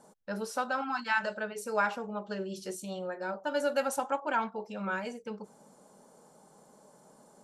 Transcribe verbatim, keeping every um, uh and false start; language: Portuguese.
Eu vou só dar uma olhada para ver se eu acho alguma playlist assim legal. Talvez eu deva só procurar um pouquinho mais e ter um pouquinho